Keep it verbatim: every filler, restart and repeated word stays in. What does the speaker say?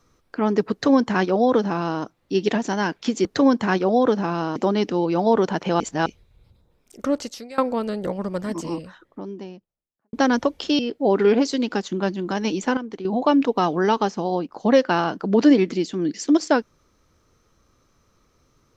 그런데 보통은 다 영어로 다 얘기를 하잖아. 키지. 보통은 다 영어로 다, 너네도 영어로 다 대화했어. 그렇지. 중요한 거는 영어로만 어, 어. 하지. 그런데 간단한 터키어를 해주니까 중간중간에 이 사람들이 호감도가 올라가서 거래가, 그러니까 모든 일들이 좀 스무스하게